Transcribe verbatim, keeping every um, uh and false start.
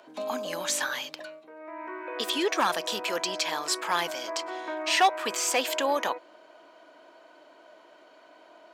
on your side. If you'd rather keep your details private, shop with SafeDoor dot com.